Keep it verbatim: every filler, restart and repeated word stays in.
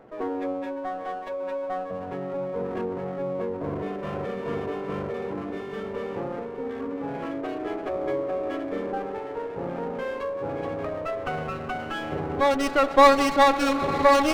Bonita, bonita, tu, bonita.